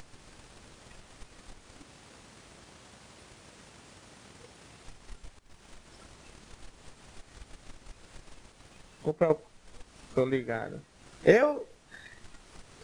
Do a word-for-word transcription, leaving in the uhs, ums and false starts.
Opa, tô ligado. Eu